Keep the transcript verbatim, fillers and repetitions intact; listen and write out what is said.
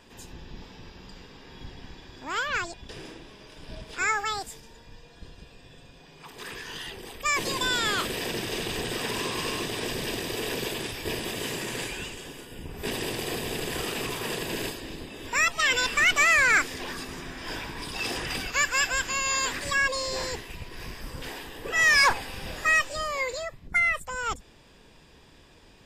Where are you? Oh, wait. Computer! Botane, bot off! Uh, uh, uh, uh, yummy! No! Fuck you, you bastard!